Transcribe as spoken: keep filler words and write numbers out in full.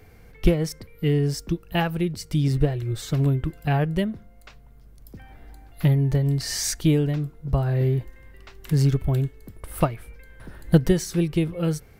guessed is to average these values. So I'm going to add them and then scale them by zero point five. Now this will give us